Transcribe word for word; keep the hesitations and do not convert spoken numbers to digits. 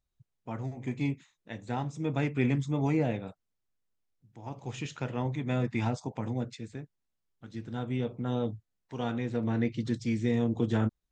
पढ़ूं, क्योंकि एग्जाम्स में भाई, प्रीलिम्स में वही आएगा। बहुत कोशिश कर रहा हूँ कि मैं इतिहास को पढूं अच्छे से, और जितना भी अपना पुराने जमाने की जो चीजें हैं उनको जानूं।